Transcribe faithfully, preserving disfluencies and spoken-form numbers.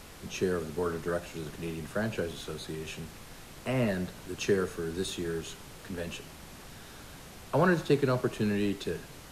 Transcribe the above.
the chair of the Board of Directors of the Canadian Franchise Association, and the chair for this year's convention. I wanted to take an opportunity to